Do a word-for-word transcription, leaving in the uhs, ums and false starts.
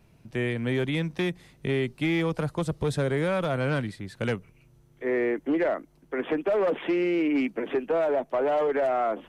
de Medio Oriente. Eh, ¿Qué otras cosas puedes agregar al análisis, Caleb? Eh, mira, presentado así, presentadas las palabras